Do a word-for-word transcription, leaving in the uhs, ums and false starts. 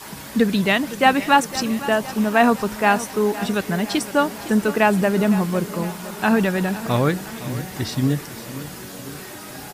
Dobrý den, chtěla bych vás přivítat u nového podcastu Život na nečisto, tentokrát s Davidem Hovorkou. Ahoj Davide. Ahoj, těší mě.